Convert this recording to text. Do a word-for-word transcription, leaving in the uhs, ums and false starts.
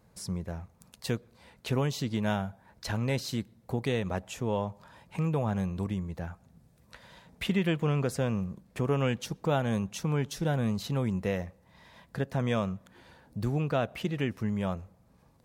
있습니다. 즉 결혼식이나 장례식 곡에 맞추어 행동하는 놀이입니다. 피리를 부는 것은 결혼을 축하하는 춤을 추라는 신호인데, 그렇다면 누군가 피리를 불면